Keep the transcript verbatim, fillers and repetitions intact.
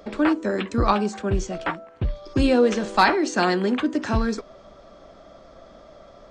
twenty-third through August twenty-second. Leo is a fire sign linked with the colors